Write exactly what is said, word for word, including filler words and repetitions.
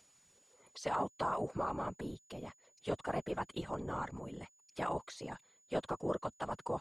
Se auttaa uhmaamaan piikkejä, jotka repivät ihon naarmuille, ja oksia, jotka kurkottavat kohti